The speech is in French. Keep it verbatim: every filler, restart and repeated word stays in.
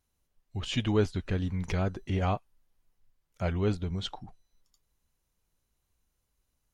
au sud-ouest de Kaliningrad et à à l'ouest de Moscou.